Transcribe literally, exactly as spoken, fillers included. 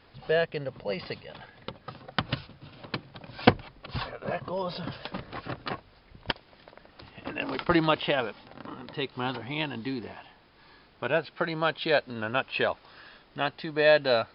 it's back into place again. There that goes. And then we pretty much have it. I'm going to take my other hand and do that. But that's pretty much it in a nutshell. Not too bad. Uh,